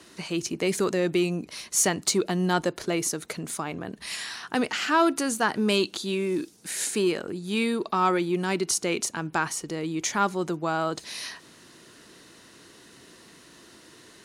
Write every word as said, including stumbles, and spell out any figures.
Haiti. They thought they were being sent to another place of confinement. I mean, how does that make you feel? You are a United States ambassador. You travel the world.